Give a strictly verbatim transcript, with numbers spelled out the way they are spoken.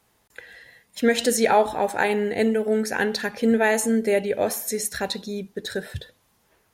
Ich möchte Sie auch auf einen Änderungsantrag hinweisen, der die Ostsee-Strategie betrifft.